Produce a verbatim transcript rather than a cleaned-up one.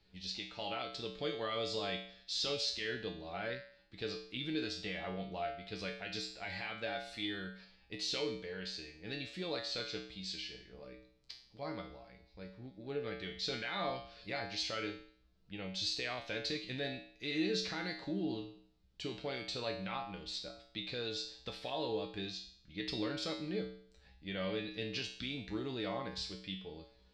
you just get called out, to the point where I was like so scared to lie, because even to this day I won't lie, because like I just I have that fear. It's so embarrassing, and then you feel like such a piece of shit. You're like, why am I lying? Like, what am I doing? So now, yeah, I just try to, you know, just stay authentic. And then it is kind of cool to a point to like not know stuff, because the follow up is you get to learn something new, you know, and, and just being brutally honest with people.